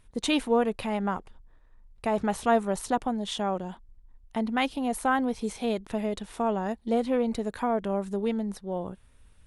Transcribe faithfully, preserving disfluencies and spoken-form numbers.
The chief warder came up, gave Maslova a slap on the shoulder, and making a sign with his head for her to follow, led her into the corridor of the women's ward.